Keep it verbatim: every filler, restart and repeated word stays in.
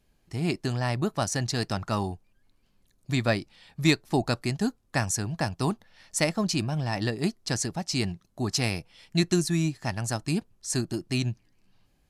thế hệ tương lai bước vào sân chơi toàn cầu. Vì vậy, việc phổ cập kiến thức càng sớm càng tốt sẽ không chỉ mang lại lợi ích cho sự phát triển của trẻ như tư duy, khả năng giao tiếp, sự tự tin,